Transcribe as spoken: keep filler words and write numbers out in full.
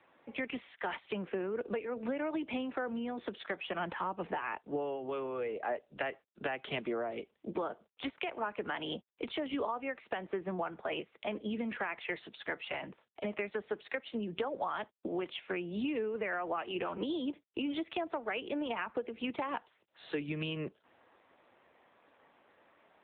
Like you're disgusting food, but you're literally paying for a meal subscription on top of that. Whoa, wait, wait, wait. I, that, that can't be right. Look, just get Rocket Money. It shows you all of your expenses in one place and even tracks your subscriptions. And if there's a subscription you don't want, which for you, there are a lot you don't need, you just cancel right in the app with a few taps. So you mean